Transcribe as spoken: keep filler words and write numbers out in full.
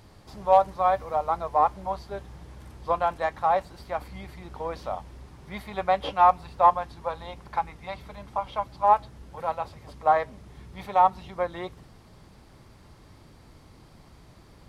worden seid oder lange warten musstet, sondern der Kreis ist ja viel, viel größer. Wie viele Menschen haben sich damals überlegt, kandidiere ich für den Fachschaftsrat oder lasse ich es bleiben? Wie viele haben sich überlegt,